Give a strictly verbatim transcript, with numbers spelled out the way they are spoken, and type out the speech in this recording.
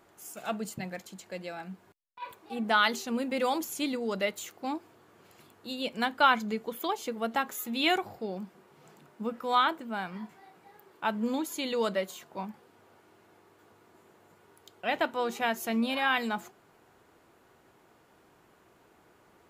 с обычной горчичкой делаем. И дальше мы берем селедочку. И на каждый кусочек вот так сверху выкладываем одну селедочку. Это получается нереально вкусно.